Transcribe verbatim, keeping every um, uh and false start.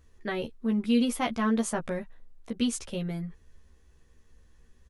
night, when Beauty sat down to supper, the Beast came in.